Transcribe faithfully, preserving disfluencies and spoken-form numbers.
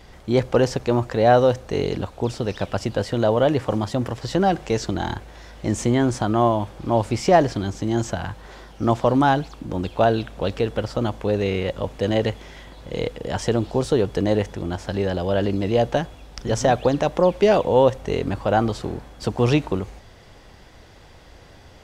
Y es por eso que hemos creado este, los cursos de capacitación laboral y formación profesional, que es una enseñanza no, no oficial, es una enseñanza no formal, donde cual, cualquier persona puede obtener, eh, hacer un curso y obtener este, una salida laboral inmediata, ya sea a cuenta propia o este, mejorando su, su currículo.